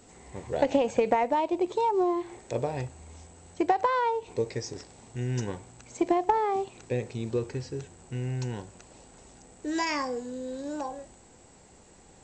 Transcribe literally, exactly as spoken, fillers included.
Right. Okay, say bye-bye to the camera. Bye-bye. Say bye-bye. Blow kisses. Mwah. Say bye-bye. Bennett, can you blow kisses? Mwah. No.